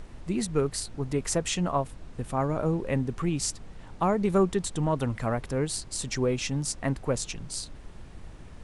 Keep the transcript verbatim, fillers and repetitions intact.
These books, with the exception of The Pharaoh and the Priest, are devoted to modern characters, situations, and questions.